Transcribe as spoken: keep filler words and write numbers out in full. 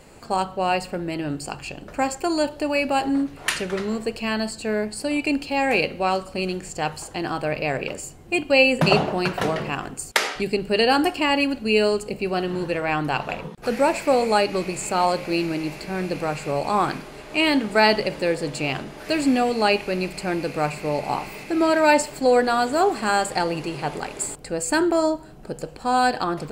clockwise for minimum suction. Press the lift away button to remove the canister so you can carry it while cleaning steps and other areas. It weighs eight point four pounds. You can put it on the caddy with wheels if you want to move it around that way. The brush roll light will be solid green when you've turned the brush roll on, and red if there's a jam. There's no light when you've turned the brush roll off. The motorized floor nozzle has L E D headlights. To assemble, put the pod onto the